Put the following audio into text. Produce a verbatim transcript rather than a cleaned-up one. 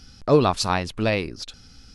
Olaf's eyes blazed.